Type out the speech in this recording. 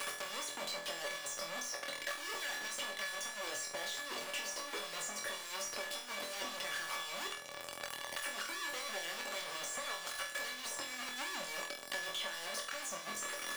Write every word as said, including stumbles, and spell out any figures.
For this particular instance, clear that Mister Johnson was especially interested in Missus Cruz taking the man into her home. From who better than himself to understand the meaning of a child's presence